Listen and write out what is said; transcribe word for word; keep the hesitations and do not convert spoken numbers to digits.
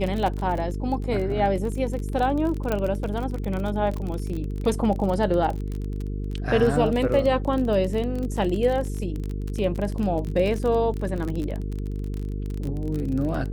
en la cara. Es como que Ajá. a veces sí es extraño con algunas personas porque uno no sabe como si, pues como cómo saludar. Pero ah, usualmente pero... ya cuando es en salidas, sí, siempre es como beso, pues en la mejilla. Uy, no,